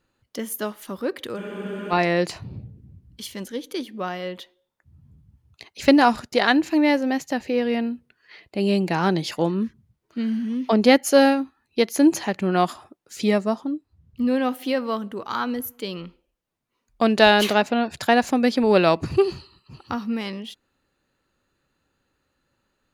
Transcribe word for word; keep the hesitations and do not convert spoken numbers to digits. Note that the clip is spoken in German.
Das ist doch verrückt, oder? Wild. Ich finde es richtig wild. Ich finde auch, die Anfang der Semesterferien, die gehen gar nicht rum. Mhm. Und jetzt, äh, jetzt sind es halt nur noch vier Wochen. Nur noch vier Wochen, du armes Ding. Und dann drei, von, drei davon bin ich im Urlaub. Ach Mensch.